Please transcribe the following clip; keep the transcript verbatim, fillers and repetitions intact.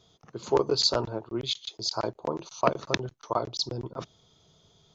Before the sun had reached his high point, five hundred tribesmen appeared.